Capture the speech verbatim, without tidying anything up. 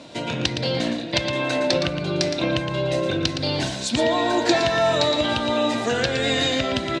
Smoke